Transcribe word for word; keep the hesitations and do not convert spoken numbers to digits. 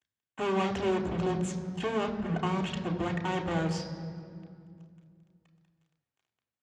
Her whitely opened lids threw up and arched her black eyebrows.